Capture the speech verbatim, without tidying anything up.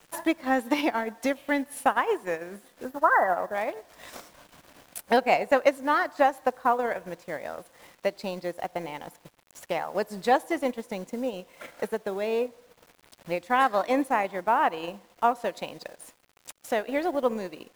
because they are different sizes. It's wild, right? Okay, so it's not just the color of materials that changes at the nanoscale. What's just as interesting to me is that the way they travel inside your body also changes. So here's a little movie